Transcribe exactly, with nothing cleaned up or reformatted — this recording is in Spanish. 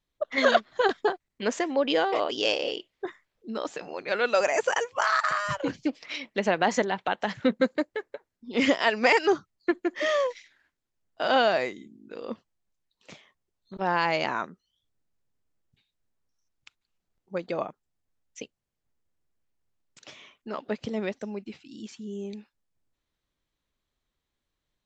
No se murió, yay. No se murió, lo logré salvar. Le salvaste las patas. Al menos. Ay, no. Vaya. Voy yo. Sí. No, pues que la mía está muy difícil.